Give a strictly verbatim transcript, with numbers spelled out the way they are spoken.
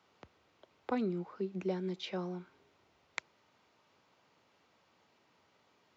понюхай для начала